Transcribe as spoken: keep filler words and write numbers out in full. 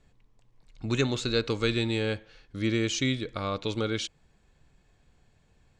Bude musieť aj to vedenie vyriešiť a to sme riešili